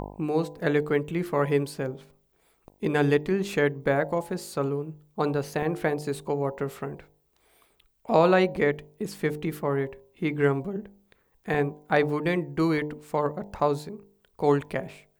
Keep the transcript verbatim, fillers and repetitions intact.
most eloquently for himself, in a little shed back of his saloon on the San Francisco waterfront. "All I get is fifty for it," he grumbled, "and I wouldn't do it for a thousand, cold cash."